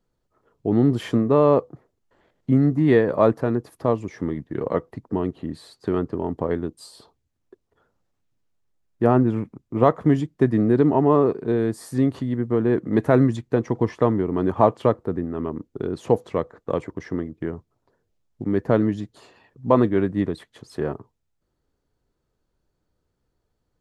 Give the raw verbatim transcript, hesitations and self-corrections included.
Onun dışında indie'ye alternatif tarz hoşuma gidiyor. Arctic Monkeys, Twenty One Pilots. Yani r- rock müzik de dinlerim ama e, sizinki gibi böyle metal müzikten çok hoşlanmıyorum. Hani hard rock da dinlemem. E, soft rock daha çok hoşuma gidiyor. Bu metal müzik bana göre değil açıkçası ya.